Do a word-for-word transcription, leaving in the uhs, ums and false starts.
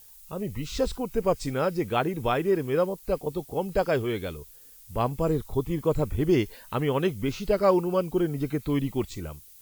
আমি বিশ্বাস করতে পারছি না যে গাড়ির বাইরের মেরামতটা কত কম টাকায় হয়ে গেল। বাম্পারের ক্ষতির কথা ভেবে আমি অনেক বেশি টাকা অনুমান করে নিজেকে তৈরি করছিলাম।